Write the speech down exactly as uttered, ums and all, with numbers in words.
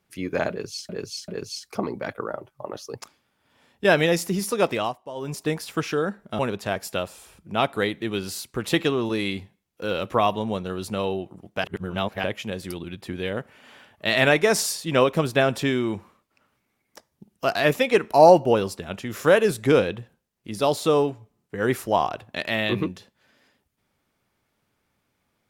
view that as as as coming back around, honestly. Yeah, I mean, I st- he's still got the off-ball instincts for sure. Uh, point of attack stuff, not great. It was particularly uh, a problem when there was no back protection, as you alluded to there. And, and I guess, you know, it comes down to, I think it all boils down to Fred is good. He's also very flawed. And mm-hmm.